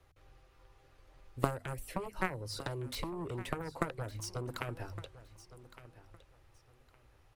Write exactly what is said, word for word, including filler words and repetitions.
There are three halls and two internal courtyards in the compound.